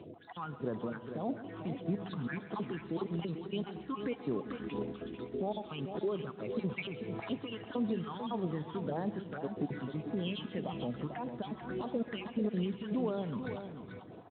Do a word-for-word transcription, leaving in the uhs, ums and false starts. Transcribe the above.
Pós-graduação e formação depois do ensino superior. Como em toda a U F V, a inserição de novos estudantes para o curso de Ciência da Computação acontece no início do ano.